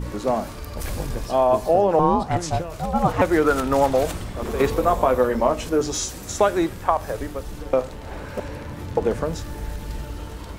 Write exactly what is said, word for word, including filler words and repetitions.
design. Uh, all in all, a little heavier than a normal base, but not by very much. There's a slightly top heavy, but uh, a difference.